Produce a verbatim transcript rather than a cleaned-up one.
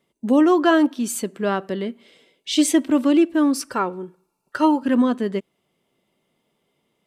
Bologa închise ploapele și se prăvăli pe un scaun, ca o grămadă de